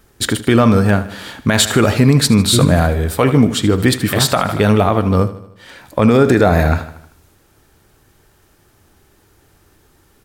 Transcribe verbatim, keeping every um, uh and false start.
Vi skal spille med her Mads Køller Henningsen, mm. som er øh, folkemusiker, hvis vi fra start vi gerne vil arbejde med. Og noget af det, der er